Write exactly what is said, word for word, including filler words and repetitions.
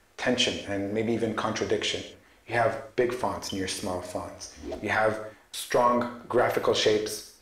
tension and maybe even contradiction. You have big fonts near small fonts. You have strong graphical shapes